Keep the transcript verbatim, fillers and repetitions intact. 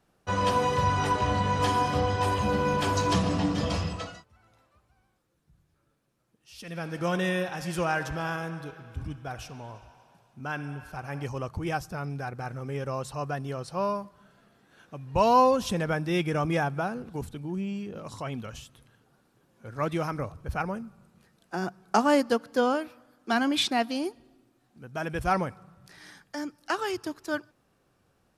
شنوندگان عزیز و ارجمند، درود بر شما. من فرهنگ هولاکویی هستم در برنامه رازها و نیازها. با شنونده گرامی اول گفتگویی خواهیم داشت. رادیو همراه، بفرمایید. آقای دکتر، منو میشنوین؟ بله بفرمایید. آقای دکتر،